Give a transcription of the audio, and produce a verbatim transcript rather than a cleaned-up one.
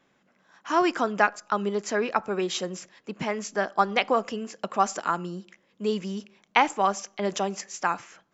how we conduct our military operations depends the on networkings across the army navy air force and the joint staff